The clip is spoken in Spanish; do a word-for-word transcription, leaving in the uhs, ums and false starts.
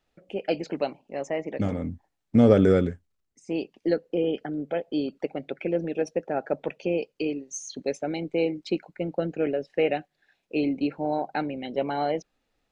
Que, ay, discúlpame, ¿me vas a decir No, algo? no, no. No, dale, dale. Sí, lo, eh, a mí, pa- y te cuento que él es muy respetado acá porque él, supuestamente el chico que encontró la esfera, él dijo, a mí me han llamado